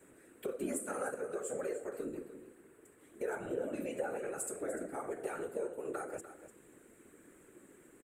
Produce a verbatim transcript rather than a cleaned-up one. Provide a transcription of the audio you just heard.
తృతీయ స్థానాధిపతి దోషం కూడా ఏర్పడుతుంది. ఇలా మూడు విధాలుగా నష్టపోయాడు. కాబట్టి అనుకోకుండా